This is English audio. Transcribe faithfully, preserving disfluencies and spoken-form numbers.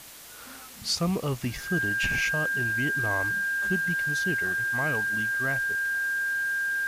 Some of the footage shot in Vietnam could be considered mildly graphic.